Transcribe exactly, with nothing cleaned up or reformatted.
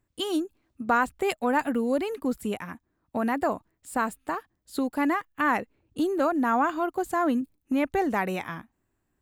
ᱤᱧ ᱵᱟᱥᱛᱮ ᱚᱲᱟᱜ ᱨᱩᱣᱟᱹᱲᱤᱧ ᱠᱩᱥᱤᱭᱟᱜᱼᱟ ᱾ ᱚᱱᱟ ᱫᱚ ᱥᱟᱥᱛᱟ, ᱥᱩᱠᱷᱟᱱᱟᱜ ᱟᱨ ᱤᱧ ᱫᱚ ᱱᱟᱣᱟ ᱦᱚᱲ ᱠᱚ ᱥᱟᱶᱤᱧ ᱧᱮᱯᱮᱞ ᱫᱟᱲᱮᱭᱟᱜᱼᱟ ᱾